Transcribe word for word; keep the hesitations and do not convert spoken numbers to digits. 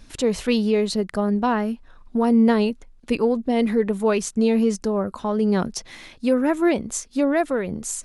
After three years had gone by, one night, the old man heard a voice near his door calling out, "Your Reverence! Your Reverence!"